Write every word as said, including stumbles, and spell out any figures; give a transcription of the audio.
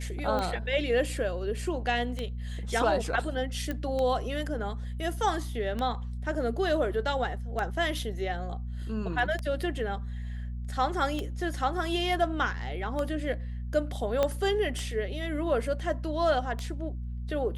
用水杯里的水我就漱干净，嗯、然后我还不能吃多，因为可能因为放学嘛，他可能过一会儿就到晚晚饭时间了，嗯、我还能就就只能藏藏就藏藏掖掖的买，然后就是跟朋友分着吃，因为如果说太多了的话，吃不就我